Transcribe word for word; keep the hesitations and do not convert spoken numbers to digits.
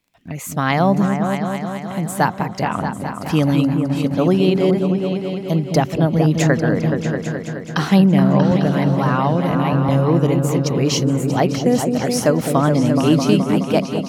I smiled and sat back down, feeling humiliated and definitely triggered. I know that I'm loud, and I know that in situations like this that are so fun and engaging, I get